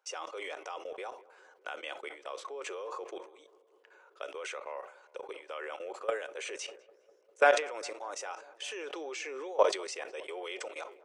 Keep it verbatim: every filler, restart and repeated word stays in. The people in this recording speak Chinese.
想和远大目标，难免会遇到挫折和不如意，很多时候都会遇到忍无可忍的事情。在这种情况下，适度示弱就显得尤为重要。